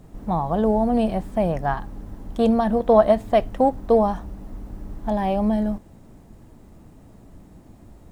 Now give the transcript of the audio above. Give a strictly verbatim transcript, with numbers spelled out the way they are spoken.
หมอก็รู้ว่ามันมีเอฟเฟกต์อะกินมาทุกตัวเอฟเฟกต์ทุกตัวอะไรก็ไม่รู้